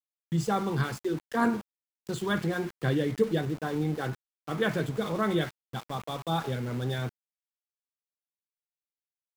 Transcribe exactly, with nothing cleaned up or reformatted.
bisa menghasilkan sesuai dengan gaya hidup yang kita inginkan. Tapi ada juga orang yang tidak apa-apa, yang namanya